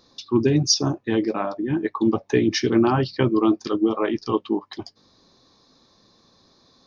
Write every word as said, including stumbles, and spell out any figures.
Giurisprudenza e agraria e combatté in Cirenaica durante la guerra italo-turca.